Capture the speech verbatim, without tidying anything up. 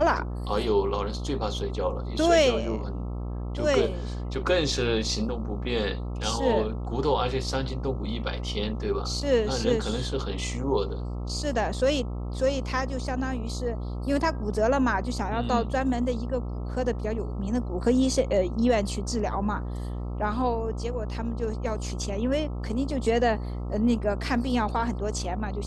了。哎呦，老人是最怕摔跤了，一摔跤就很就更就更是行动不便，然后骨头而且伤筋动骨一百天，对吧？是，那人可能是很虚弱的。是的，所以所以他就相当于是因为他骨折了嘛，就想要到专门的一个骨科的比较有名的骨科医生呃医院去治疗嘛。然后结果他们就要取钱，因为肯定就觉得呃那个看病要花很多钱嘛，就